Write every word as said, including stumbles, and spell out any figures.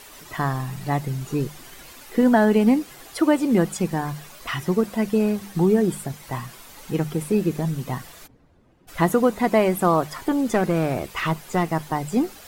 다라든지 그 마을에는 초가집 몇 채가 다소곳하게 모여 있었다. 이렇게 쓰이기도 합니다. 다소곳하다에서 첫 음절에 다자가 빠진